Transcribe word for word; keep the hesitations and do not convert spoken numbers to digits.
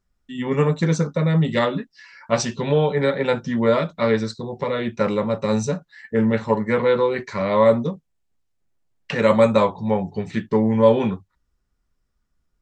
y uno no quiere ser tan amigable, así como en la, en la antigüedad, a veces como para evitar la matanza, el mejor guerrero de cada bando era mandado como a un conflicto uno a uno.